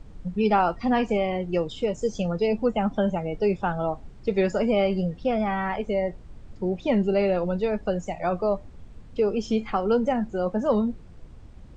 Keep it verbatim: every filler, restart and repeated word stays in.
遇到看到一些有趣的事情，我就会互相分享给对方咯。就比如说一些影片啊、一些图片之类的，我们就会分享，然后过后就一起讨论这样子哦。可是我们